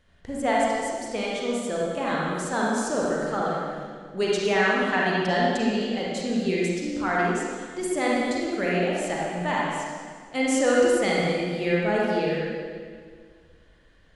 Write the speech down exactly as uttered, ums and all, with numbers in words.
possessed a substantial silk gown of some sober color, which gown, having done duty at two years' tea parties, descended to the grade of second best, and so descended year by year.